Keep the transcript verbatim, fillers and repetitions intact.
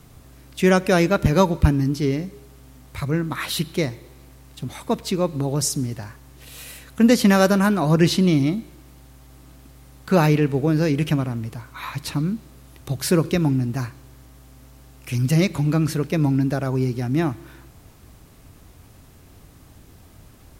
주일학교 아이가 배가 고팠는지 밥을 맛있게 좀 허겁지겁 먹었습니다. 그런데 지나가던 한 어르신이 그 아이를 보고서 이렇게 말합니다. 아, 참 복스럽게 먹는다. 굉장히 건강스럽게 먹는다라고 얘기하며